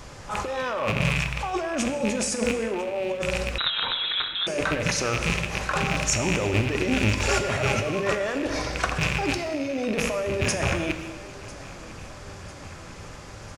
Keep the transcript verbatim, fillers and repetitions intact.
Down. Others will just simply roll with mixer. Some go into end. Yeah, end to end. Again, you need to find the technique.